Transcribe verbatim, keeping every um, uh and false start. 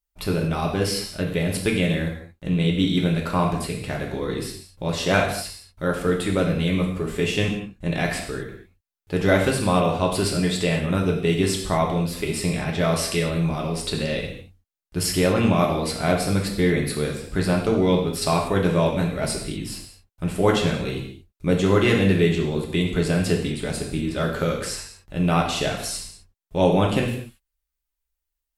to the novice, advanced beginner, and maybe even the competent categories, while chefs are referred to by the name of proficient and expert. The Dreyfus model helps us understand one of the biggest problems facing agile scaling models today. The scaling models I have some experience with present the world with software development recipes. Unfortunately, the majority of individuals being presented these recipes are cooks and not chefs. While one can